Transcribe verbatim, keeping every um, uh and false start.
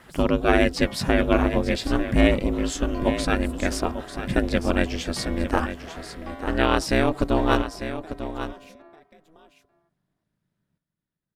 도르가의 집 사역을 하고 계시는 배임순 목사님께서 편지 보내주셨습니다. 안녕하세요. 그동안